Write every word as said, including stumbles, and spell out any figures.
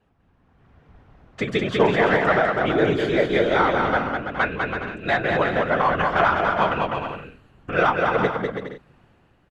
จริงๆช่วงนี้มันก็แบบมีเรื่องเครียดเยอะอ่ะมันมันมันมันมันแน่นหมดหมดตลอดนะครับเพราะมันหลับหลับ